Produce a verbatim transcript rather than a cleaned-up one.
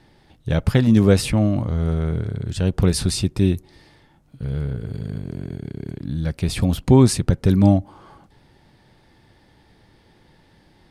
Et après, l'innovation, euh, je dirais pour les sociétés, euh, la question se pose, c'est pas tellement